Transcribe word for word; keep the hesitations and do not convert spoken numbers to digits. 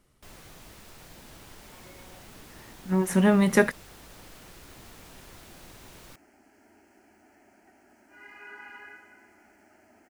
あ、それめちゃくち